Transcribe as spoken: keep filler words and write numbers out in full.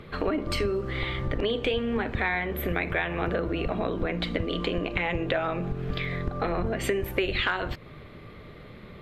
Went to the meeting. My parents and my grandmother, we all went to the meeting, and um, uh, since they have